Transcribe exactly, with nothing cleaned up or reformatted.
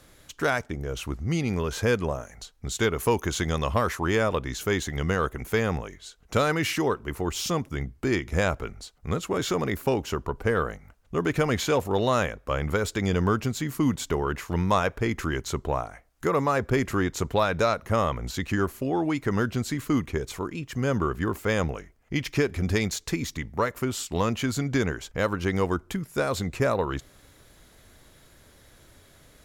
distracting us with meaningless headlines instead of focusing on the harsh realities facing American families. Time is short before something big happens, and that's why so many folks are preparing. They're becoming self-reliant by investing in emergency food storage from My Patriot Supply. Go to my patriot supply dot com and secure four-week emergency food kits for each member of your family. Each kit contains tasty breakfasts, lunches, and dinners, averaging over two thousand calories.